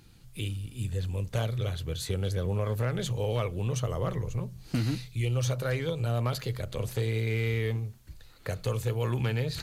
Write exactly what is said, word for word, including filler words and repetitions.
y, y desmontar las versiones de algunos refranes o algunos alabarlos, ¿no? Uh-huh. Y hoy nos ha traído nada más que catorce, catorce volúmenes